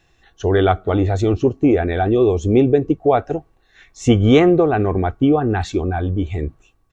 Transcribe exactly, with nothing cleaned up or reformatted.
sobre la actualización surtida en el año dos mil veinticuatro, siguiendo la normativa nacional vigente.